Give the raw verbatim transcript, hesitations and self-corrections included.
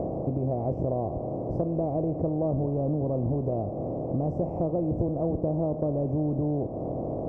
بها عشرا صلى عليك الله يا نور الهدى ما سح غيث أو تهاطل جود